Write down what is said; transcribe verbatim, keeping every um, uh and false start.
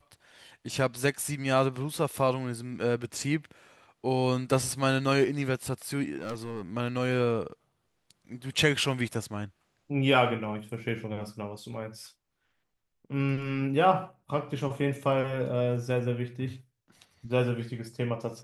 Ich habe sechs, sieben Jahre Berufserfahrung in diesem äh, Betrieb und das ist meine neue Investition, also meine neue. Du checkst schon, wie ich das meine. Ja, genau, ich verstehe schon ganz genau, was du meinst. Mm, ja, praktisch auf jeden Fall äh, sehr, sehr wichtig. Sehr, sehr wichtiges Thema tatsächlich.